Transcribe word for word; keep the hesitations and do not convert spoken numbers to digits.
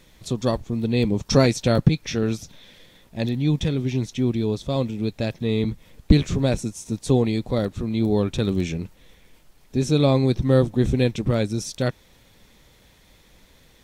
also dropped from the name of TriStar Pictures, and a new television studio was founded with that name, built from assets that Sony acquired from New World Television. This, along with Merv Griffin Enterprises, started